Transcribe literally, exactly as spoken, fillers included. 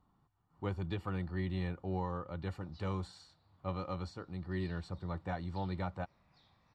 with a different ingredient or a different dose of a, of a certain ingredient or something like that. You've only got that